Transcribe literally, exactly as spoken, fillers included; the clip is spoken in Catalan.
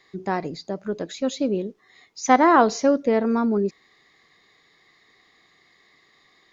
voluntaris de Protecció Civil serà el seu terme municipal.